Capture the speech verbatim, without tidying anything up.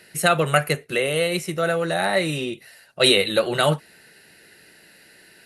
realizada por Marketplace y toda la volada y, oye, lo- un auto